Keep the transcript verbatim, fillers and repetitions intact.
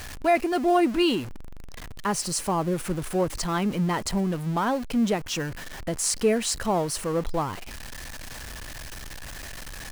Where can the boy be?" asked his father for the fourth time in that tone of mild conjecture that scarce calls for reply.